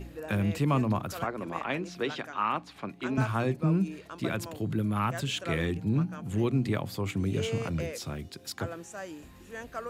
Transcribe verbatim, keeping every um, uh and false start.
Ähm, Thema Nummer, als Frage Nummer eins. Welche Art von Inhalten, die als problematisch gelten, wurden dir auf Social Media schon angezeigt? Es gab